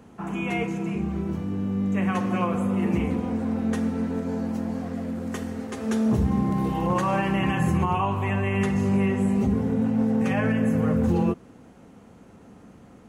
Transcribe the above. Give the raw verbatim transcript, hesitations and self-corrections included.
P H D to help those in need. Oh, and in a small village, his parents were poor.